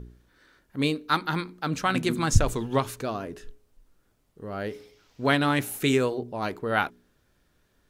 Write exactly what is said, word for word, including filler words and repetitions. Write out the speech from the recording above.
I mean, I'm I'm I'm trying to give myself a rough guide, right? When I feel like we're at